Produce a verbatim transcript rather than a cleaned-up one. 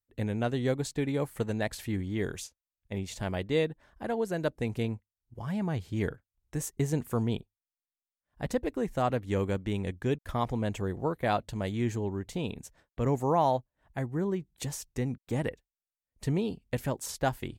in another yoga studio for the next few years. And each time I did, I'd always end up thinking, why am I here? This isn't for me. I typically thought of yoga being a good complementary workout to my usual routines, but overall, I really just didn't get it. To me, it felt stuffy